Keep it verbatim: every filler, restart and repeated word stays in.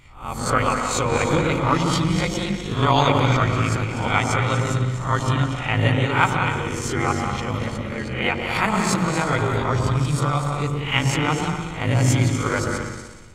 Um, sorry, so like like Argentina type team, they're all like those Argentines, like well, I started like Argentina, and then the last one is Siriati. Yeah, kind of like something like that, right? Argentina team start off with and Siriati, and then the series progresses.